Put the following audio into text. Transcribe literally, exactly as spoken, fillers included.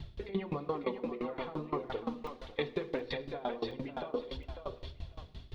Pequeño monólogo de Graham Norton, este presenta a los invitados.